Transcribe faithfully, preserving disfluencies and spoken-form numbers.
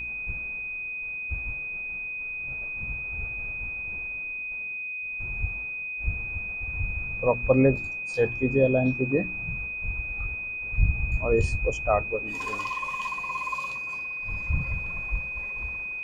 Properly set कीजिए, align कीजिए और इसको स्टार्ट कर लीजिए।